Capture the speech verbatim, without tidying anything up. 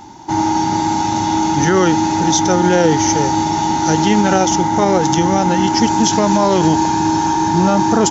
Джой, представляющая, один раз упала с дивана и чуть не сломала руку. Нам просто